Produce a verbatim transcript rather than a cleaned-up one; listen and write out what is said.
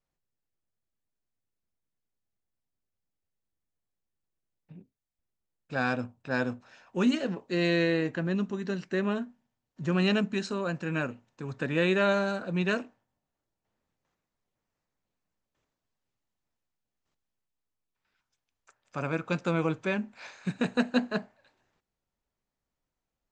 Claro, claro. Oye, eh, cambiando un poquito el tema, yo mañana empiezo a entrenar. ¿Te gustaría ir a, a mirar? Para ver cuánto me golpean.